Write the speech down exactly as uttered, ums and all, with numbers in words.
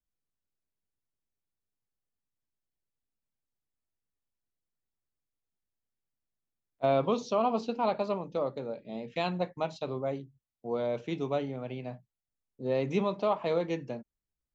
آه بص، هو انا بصيت على كذا منطقه كده، يعني في عندك مرسى دبي، وفي دبي مارينا. دي منطقه حيويه جدا.